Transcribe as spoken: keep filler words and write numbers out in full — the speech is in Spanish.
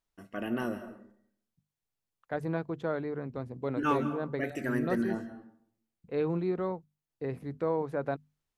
para nada. Casi no has escuchado el libro entonces. Bueno, te doy una No, pe- prácticamente sinopsis. nada. Es un libro escrito, o sea,